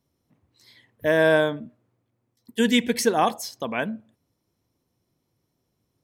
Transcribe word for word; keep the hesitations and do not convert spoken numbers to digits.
تو دي بيكسل ارت طبعا